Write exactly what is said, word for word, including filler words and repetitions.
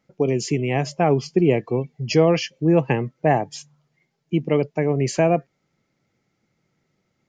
por el cineasta austríaco Georg Wilhelm Pabst y protagonizada